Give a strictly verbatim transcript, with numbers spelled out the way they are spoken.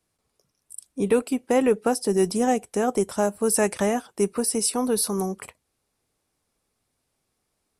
Il occupait le poste de directeur des travaux agraires des possessions de son oncle.